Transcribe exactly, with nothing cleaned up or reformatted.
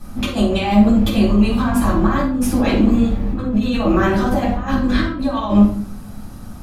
เก่งไงมึงเก่งมึงมีความสามารถมึงสวยมึงมึงดีกว่ามันเข้าใจป่ะมึงห้ามยอม